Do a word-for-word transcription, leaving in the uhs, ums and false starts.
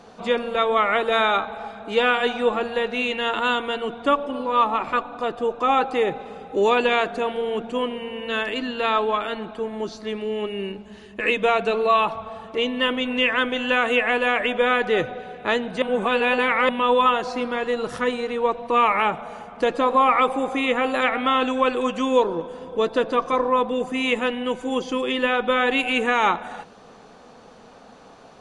جل وعلا: يا أيها الذين آمنوا اتقوا الله حق تقاته ولا تموتن إلا وأنتم مسلمون. عباد الله، إن من نعم الله على عباده أن جعل لنا مواسم للخير والطاعة تتضاعف فيها الأعمال والأجور وتتقرب فيها النفوس إلى بارئها.